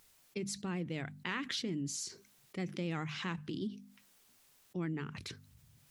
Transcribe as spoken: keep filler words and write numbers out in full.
It's by their actions that they are happy or not.